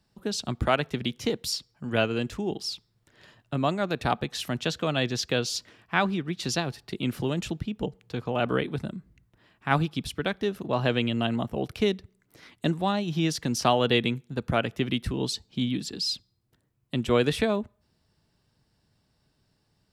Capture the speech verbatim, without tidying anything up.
focus on productivity tips rather than tools. Among other topics, Francesco and I discuss how he reaches out to influential people to collaborate with him, how he keeps productive while having a nine-month-old kid, and why he is consolidating the productivity tools he uses. Enjoy the show!